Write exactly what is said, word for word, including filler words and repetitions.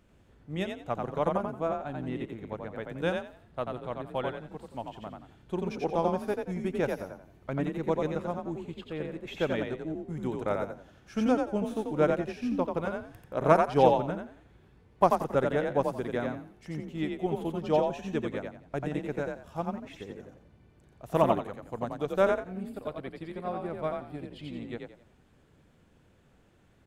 Men tadbirkorman va Amerikaga borgan paytimda tadbirkorlik faoliyatini ko'rsatmoqchiman. Turmush o'rtog'im esa uy bekasi. Amerikaga borganda ham u hech qayerda ishlamaydi, u uyda o'tiradi. Shunda konsul ularga shundoqqina rad javobini pasportlariga bosib bergan, chunki konsulning javobi shunday bo'lgan: Amerikada hamma ishlaydi. Assalomu alaykum, hurmatli do'stlar. Mister Otabek T V kanaliga va Virginiyaga